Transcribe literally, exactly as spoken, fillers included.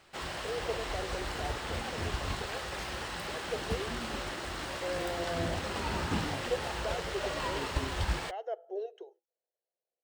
Cada ponto